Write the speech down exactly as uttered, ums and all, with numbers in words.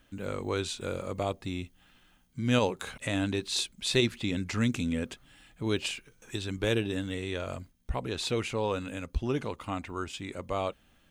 uh, was uh, about the milk and its safety in drinking it, which is embedded in a uh, probably a social and, and a political controversy about